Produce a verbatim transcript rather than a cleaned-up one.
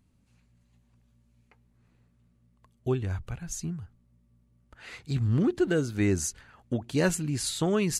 Olhar para cima. E muitas das vezes, o que as lições